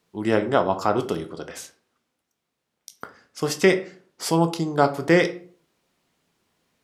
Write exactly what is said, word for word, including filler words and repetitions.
売上がわかるということです。そして、その金額で